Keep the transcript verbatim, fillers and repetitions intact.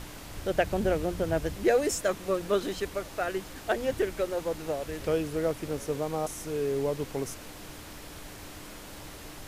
To taką drogą to nawet Białystok może się pochwalić, a nie tylko Nowodwory. To jest droga finansowana z Ładu Polskiego.